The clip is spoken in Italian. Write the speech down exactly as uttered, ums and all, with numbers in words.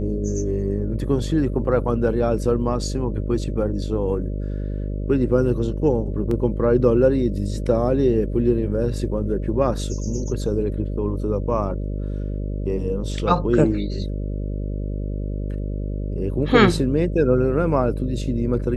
E non ti consiglio di comprare quando è rialzo al massimo, che poi ci perdi soldi. Poi dipende da cosa compri, puoi comprare i dollari digitali e poi li reinvesti quando è più basso. Comunque c'è delle criptovalute da parte. E non so, Ho poi capito. e comunque Mm. mensilmente non non è male, tu decidi di mettere